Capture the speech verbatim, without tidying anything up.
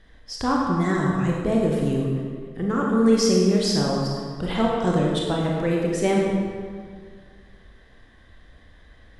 Stop now, I beg of you, and not only save yourselves, but help others by a brave example.